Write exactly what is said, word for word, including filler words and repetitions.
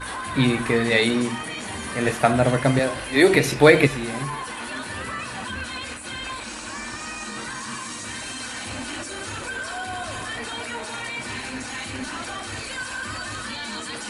y que de ahí el estándar va a cambiar. Yo digo que sí, puede que sí, ¿eh?